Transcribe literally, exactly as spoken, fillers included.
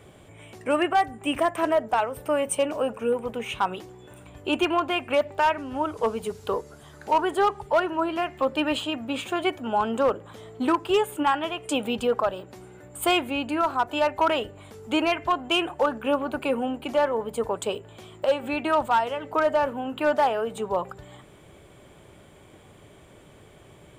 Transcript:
রবিবার দীঘা থানার দ্বারস্থ হয়েছেন ওই গৃহবধূর স্বামী। ইতিমধ্যে গ্রেপ্তার মূল অভিযুক্ত। অভিযোগ, ওই মহিলার প্রতিবেশী বিশ্বজিৎ মণ্ডল লুকিয়ে স্নানের একটি ভিডিও করে। সেই ভিডিও হাতিয়ার করেই দিনের পর দিন ওই গৃহবধূকে হুমকি দেওয়ার অভিযোগ ওঠে। এই ভিডিও ভাইরাল করে দেওয়ার হুমকিও দেয় ওই যুবক।